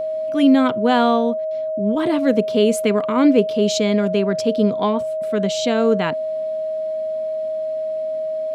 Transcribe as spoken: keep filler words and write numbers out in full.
not well. Whatever the case, they were on vacation or they were taking off for the show that